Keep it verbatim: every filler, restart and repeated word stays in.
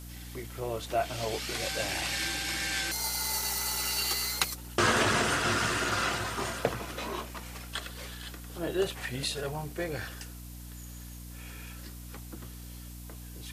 we close that and open it there. Right, this piece I want bigger.